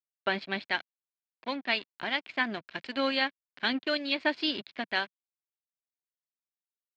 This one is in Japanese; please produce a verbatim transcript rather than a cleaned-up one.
版しました。今回、荒木さんの活動や環境に優しい生き方、